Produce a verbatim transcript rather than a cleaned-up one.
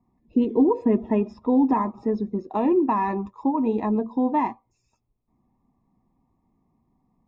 He also played school dances with his own band Corny and the Corvettes.